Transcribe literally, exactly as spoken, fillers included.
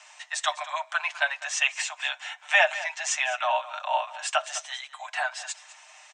i Stockholm Open nittonhundranittiosex och blev väldigt intresserad av, av statistik och tennis.